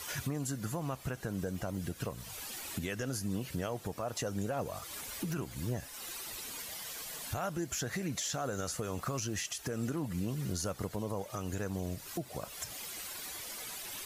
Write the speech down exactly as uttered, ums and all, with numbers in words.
między dwoma pretendentami do tronu. Jeden z nich miał poparcie admirała, drugi nie. Aby przechylić szale na swoją korzyść, ten drugi zaproponował Angremu układ.